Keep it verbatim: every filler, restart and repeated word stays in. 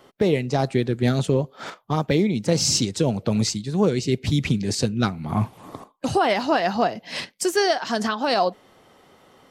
被人家觉得比方说啊，北一女在写这种东西，就是会有一些批评的声浪吗？会会会，就是很常会有